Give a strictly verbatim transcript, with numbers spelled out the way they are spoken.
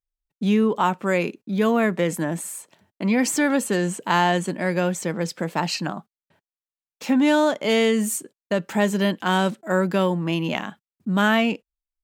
You operate your business and your services as an Ergo service professional. Camille is the president of Ergomania, my